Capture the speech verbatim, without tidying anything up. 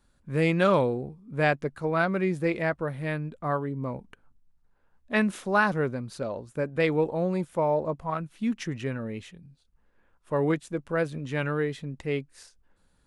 They know that the calamities they apprehend are remote, and flatter themselves that they will only fall upon future generations, for which the present generation takes